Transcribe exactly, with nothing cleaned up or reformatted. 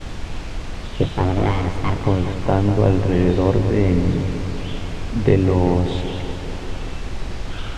que podría estar constando alrededor de, de los